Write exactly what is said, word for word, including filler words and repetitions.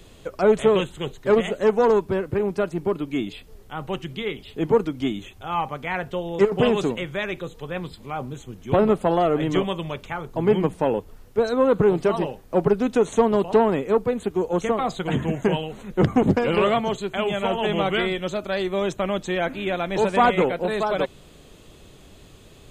Eu, sou, é gosto, gosto, eu, eu vou perguntar-te em português. Ah, português? Em português. Ah, para todos os povos ibéricos podemos falar o mesmo idioma. Podemos falar o mesmo idioma do macaco. O mesmo falo. Eu vou perguntar-te, o produto sonotone, eu penso que... O ¿Qué son... pasa con tu falo? Le rogamos, señor, al tema que nos ha traído esta noche aquí a la mesa de M K tres para...